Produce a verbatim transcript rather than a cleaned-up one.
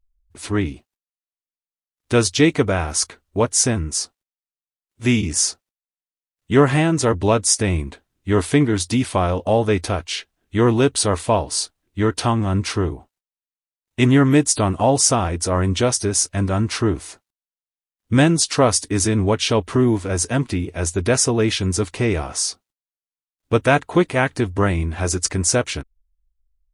three. Does Jacob ask, what sins? These. Your hands are blood-stained, your fingers defile all they touch, your lips are false, your tongue untrue. In your midst on all sides are injustice and untruth. Men's trust is in what shall prove as empty as the desolations of chaos. But that quick active brain has its conception.